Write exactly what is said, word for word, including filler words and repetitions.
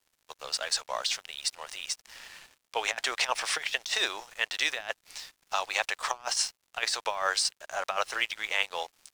those isobars from the east-northeast. But we have to account for friction too, and to do that, uh, we have to cross isobars at about a thirty degree angle